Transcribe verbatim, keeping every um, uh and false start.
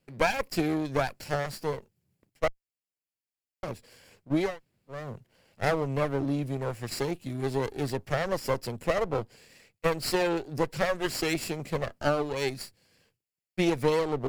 back to that constant promise. We are alone. I will never leave you nor forsake you is a, is a promise that's incredible. And so the conversation can always be available